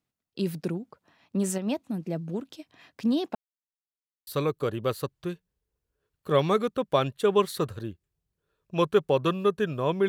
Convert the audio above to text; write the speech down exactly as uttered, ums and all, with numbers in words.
И вдруг, незаметно для Бурки, к ней ହାସଲ କରିବା ସତ୍ତ୍ୱେ କ୍ରମାଗତ ପାଞ୍ଚ ବର୍ଷ ଧରି ମୋତେ ପଦୋନ୍ନତି ନ ମିଳି